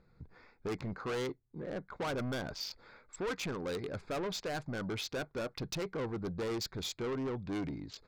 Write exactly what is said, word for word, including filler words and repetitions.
they can create eh, quite a mess. Fortunately, a fellow staff member stepped up to take over the day's custodial duties.